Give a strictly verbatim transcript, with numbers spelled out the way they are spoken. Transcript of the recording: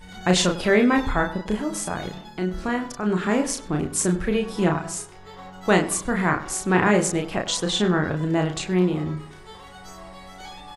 I shall carry my park up the hillside, and plant on the highest point some pretty kiosks, whence perhaps my eyes may catch the shimmer of the Mediterranean.